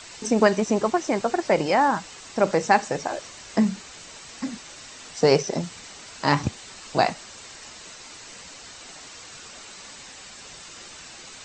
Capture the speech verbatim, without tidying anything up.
cincuenta y cinco por ciento prefería tropezarse, ¿sabes? Sí, sí. Ah, bueno.